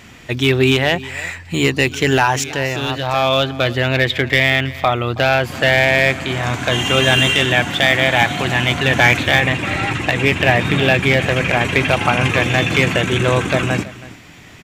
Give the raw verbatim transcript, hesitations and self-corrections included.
लगी हुई है। ये देखिए लास्ट है सूज house, Bajrang restaurant, falooda shake. यहाँ कल्चो जाने के लिए लेफ्ट साइड है, रायपुर जाने के लिए राइट साइड है। अभी ट्रैफिक लगी है, सभी ट्रैफिक का पालन करना चाहिए, सभी लोग करना चाहिए।